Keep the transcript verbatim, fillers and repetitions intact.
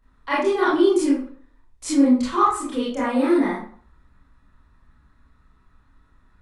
I did not mean to... to intoxicate Diana.